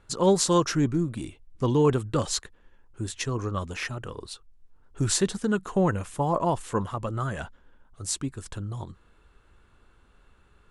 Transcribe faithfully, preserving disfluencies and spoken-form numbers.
There's also Tribugi, the Lord of Dusk, whose children are the shadows, who sitteth in a corner far off from Habaniah, and speaketh to none.